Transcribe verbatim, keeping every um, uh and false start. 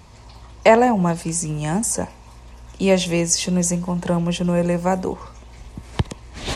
Ela é uma vizinhança e às vezes nos encontramos no elevador.